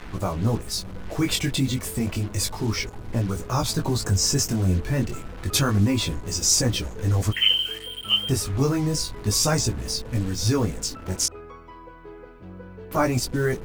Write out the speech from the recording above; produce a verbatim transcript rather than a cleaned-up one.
without notice. Quick strategic thinking is crucial, and with obstacles consistently impending, determination is essential in over. This willingness, decisiveness, and resilience, that fighting spirit